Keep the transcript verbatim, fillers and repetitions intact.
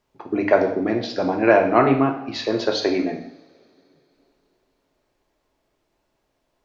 Publicar documents de manera anònima i sense seguiment.